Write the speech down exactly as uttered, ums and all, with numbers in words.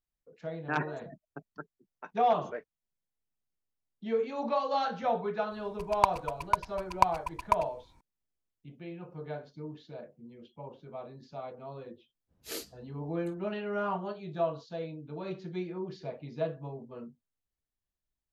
Trainer, wasn't he? Don, you, you got that job with Daniel the Bar, Don. Let's have it right, because he'd been up against Usyk and you were supposed to have had inside knowledge. And you were going, running around, weren't you, Don, saying the way to beat Usyk is head movement.